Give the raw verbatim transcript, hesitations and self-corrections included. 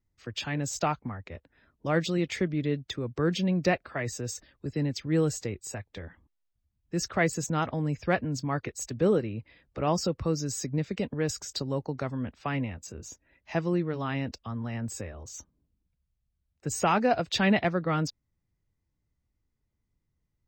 for China's stock market, largely attributed to a burgeoning debt crisis within its real estate sector. This crisis not only threatens market stability, but also poses significant risks to local government finances, heavily reliant on land sales. The saga of China Evergrande's